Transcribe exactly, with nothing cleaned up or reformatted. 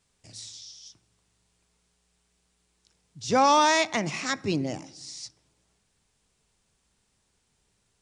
Joy and happiness